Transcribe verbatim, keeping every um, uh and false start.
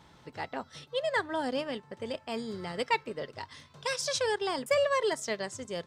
കേട്ടോ. ഇനി നമ്മൾ ഒരേ വലുപ്പത്തിൽ എല്ലാം കട്ട് ചെയ്തെടുക്കുക. കാസ്റ്റർ ഷുഗറിൽ സിൽവർ ലസ്റ്റർ ഡസ്റ്റ് ചേർത്ത്